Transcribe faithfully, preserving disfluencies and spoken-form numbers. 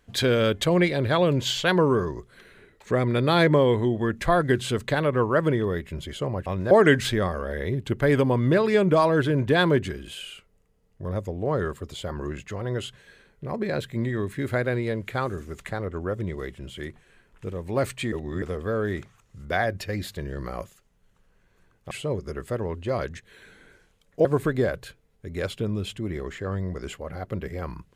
To Tony and Helen Samaru from Nanaimo, who were targets of Canada Revenue Agency so much, ordered C R A to pay them a million dollars in damages. We'll have the lawyer for the Samarus joining us, and I'll be asking you if you've had any encounters with Canada Revenue Agency that have left you with a very bad taste in your mouth. So that a federal judge will never forget a guest in the studio sharing with us what happened to him.